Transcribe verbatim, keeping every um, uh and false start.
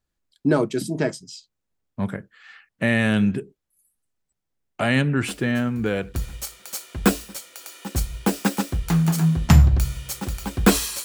No, just in Texas. Okay. And I understand that